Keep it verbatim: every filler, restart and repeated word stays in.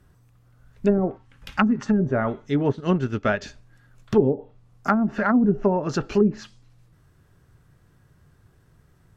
Now, as it turns out, he wasn't under the bed, but I would have thought as a police